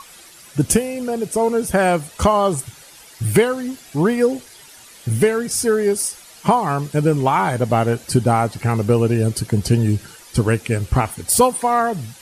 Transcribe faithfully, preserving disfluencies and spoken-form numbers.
The team and its owners have caused very real, very serious harm and then lied about it to dodge accountability and to continue to rake in profits. So far,